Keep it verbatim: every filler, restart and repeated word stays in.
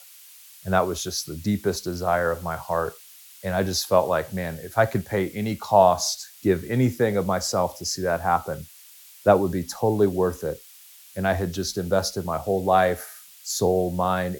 And that was just the deepest desire of my heart. And I just felt like, man, if I could pay any cost, give anything of myself to see that happen, that would be totally worth it. And I had just invested my whole life, soul, mind,